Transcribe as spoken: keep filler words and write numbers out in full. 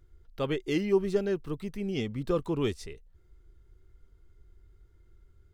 তবে এই অভিযানের প্রকৃতি নিয়ে বিতর্ক রয়েছে।